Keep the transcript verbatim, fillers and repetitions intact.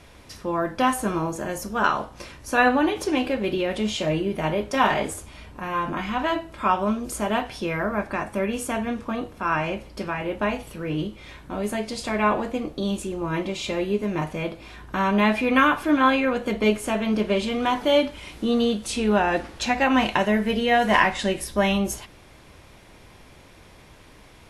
for decimals as well. So I wanted to make a video to show you that it does. Um, I have a problem set up here. I've got thirty-seven point five divided by three. I always like to start out with an easy one to show you the method. Um, now if you're not familiar with the Big Seven division method, you need to uh, check out my other video that actually explains